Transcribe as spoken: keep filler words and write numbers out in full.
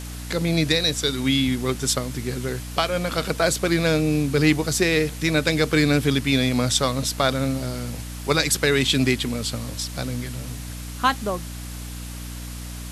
Kami ni Dennis, uh, we wrote the song together. Parang nakakataas pa rin ng balahibo kasi tinatanggap pa rin ng Filipino yung mga songs. Parang uh, walang expiration date yung mga songs. Parang gano'n. Hotdog.